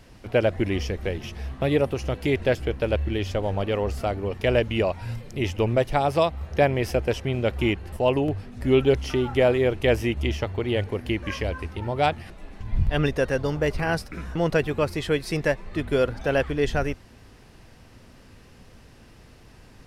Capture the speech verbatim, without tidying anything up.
településekre is. Nagyiratosnak két testvértelepülése van Magyarországról, Kelebia és Dombegyháza. Természetes mind a két falu küldöttséggel érkezik, és akkor ilyenkor képviselteti magát. Említette Dombegyházt, mondhatjuk azt is, hogy szinte tükör település, hát itt